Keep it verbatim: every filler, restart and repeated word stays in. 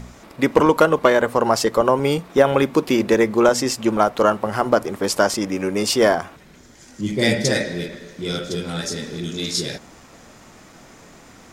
Diperlukan upaya reformasi ekonomi yang meliputi deregulasi sejumlah aturan penghambat investasi di Indonesia. You can check with your journalist in Indonesia.